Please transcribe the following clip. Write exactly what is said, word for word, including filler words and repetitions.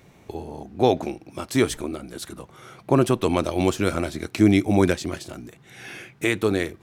郷君、まあ、剛君なんですけど、このちょっとまだ面白い話が急に思い出しましたんで、えーとね